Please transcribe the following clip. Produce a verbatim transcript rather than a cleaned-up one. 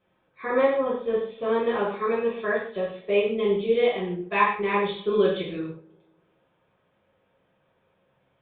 Hermann was the son of Hermann the First of Baden and Judit and Backnang-Sulichgau.